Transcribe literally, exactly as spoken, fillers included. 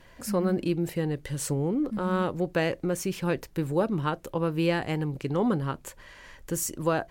sondern eben für eine Person, mhm. äh, wobei man sich halt beworben hat, aber wer einem genommen hat, das war